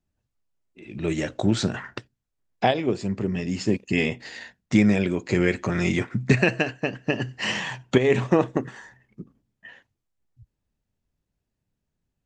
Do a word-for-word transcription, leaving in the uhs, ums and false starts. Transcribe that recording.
Eh, Lo Yakuza. Algo siempre me dice que tiene algo que ver con ello. Pero